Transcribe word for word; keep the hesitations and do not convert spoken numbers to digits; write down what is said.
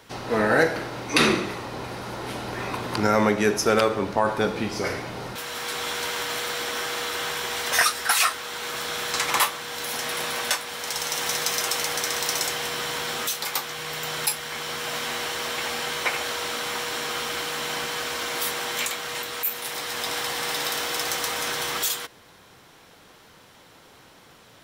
Alright. Now I'm going to get set up and park that piece out.